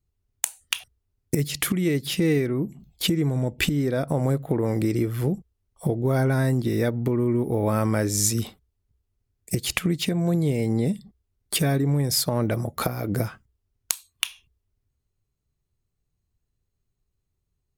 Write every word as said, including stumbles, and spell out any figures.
Ekituli ekyeru kiri mu mupiira omwekulungirivu ogwa langi eya bbululu ow'amazzi. Ekituli ky'emmunyeenye kyalimu ensonda mukaaga.